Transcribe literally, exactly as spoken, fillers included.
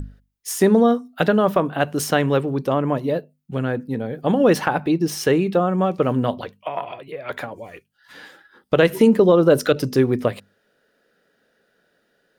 Similar. I don't know if I'm at the same level with Dynamite yet. When I, you know, I'm always happy to see Dynamite, but I'm not like, oh yeah, I can't wait. But I think a lot of that's got to do with like